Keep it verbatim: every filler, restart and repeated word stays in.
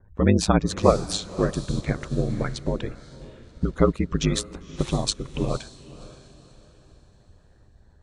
From inside his clothes, where it had been kept warm by his body, Mukoki produced the flask of blood.